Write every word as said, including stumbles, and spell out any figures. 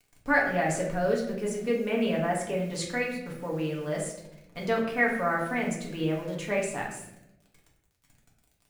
Partly, I suppose, because a good many of us get into scrapes before we enlist and don't care for our friends to be able to trace us.